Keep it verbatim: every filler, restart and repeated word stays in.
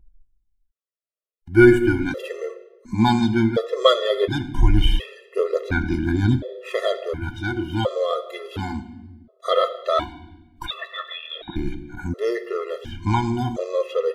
Böyük devlet kimi, manlı devlet, manyageler, polis devletler deyirlər. Yani şehir devletler, zan, aratta, büyük devlet, manlı, ondan sonra